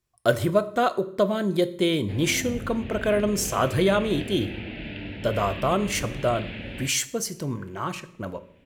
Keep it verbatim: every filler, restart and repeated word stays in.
अधिवक्ता उक्तवान् यत् ते निःशुल्कं प्रकरणं साधयामि इति, तदा तान् शब्दान् विश्वसितुं नाशक्नवम्।